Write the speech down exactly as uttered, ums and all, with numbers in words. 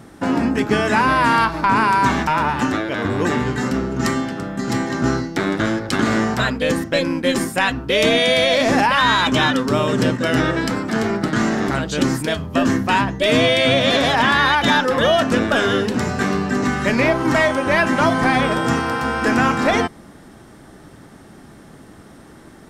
because I, I got a roll. Monday's been decided, I got a road to burn. Conscience never fighted, I got a road to burn. And if maybe there's no path, then I'll take